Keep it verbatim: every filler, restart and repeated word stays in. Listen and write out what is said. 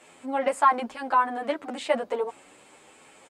നിങ്ങളുടെ സാന്നിധ്യം കാണുന്നതിൽ പ്രതിഷേധത്തിലും